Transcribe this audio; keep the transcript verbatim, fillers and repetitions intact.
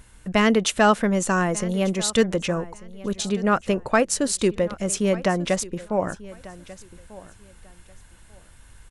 The bandage fell from his eyes, and he understood the joke, which he did not think quite so stupid as he had done just before.